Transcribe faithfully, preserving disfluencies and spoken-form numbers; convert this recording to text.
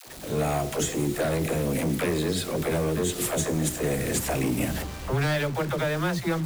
la possibilitat de que empreses, operadores, facin este, esta línia. Un aeropuerto que además iba